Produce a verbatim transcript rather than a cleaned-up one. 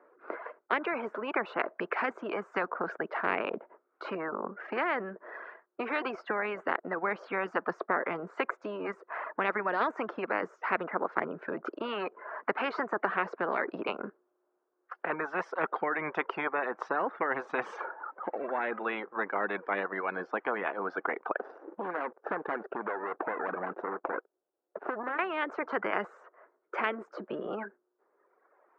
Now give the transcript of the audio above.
Under his leadership, because he is so closely tied to Fionn, you hear these stories that in the worst years of the Spartan sixties, when everyone else in Cuba is having trouble finding food to eat, the patients at the hospital are eating. And is this according to Cuba itself, or is this widely regarded by everyone as like, oh yeah, it was a great place? You know, sometimes Cuba will report what it wants to report. So my answer to this tends to be,